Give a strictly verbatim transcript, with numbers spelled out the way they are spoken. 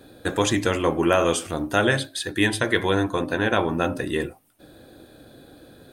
Depósitos lobulados frontales se piensa que pueden contener abundante hielo.